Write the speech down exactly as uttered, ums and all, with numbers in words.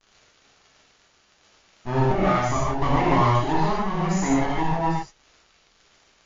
Eu começo a